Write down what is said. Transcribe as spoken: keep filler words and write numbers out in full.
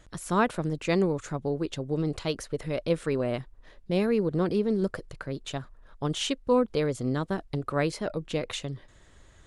Aside from the general trouble which a woman takes with her everywhere, Mary would not even look at the creature. On shipboard there is another and greater objection.